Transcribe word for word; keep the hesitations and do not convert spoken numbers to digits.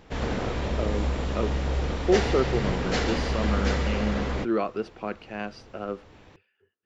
a, a full circle moment this summer and throughout this podcast of